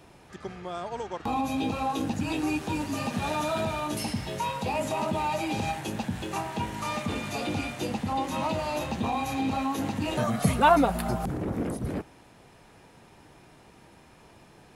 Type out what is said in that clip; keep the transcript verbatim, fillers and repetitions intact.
olukord. Lähme!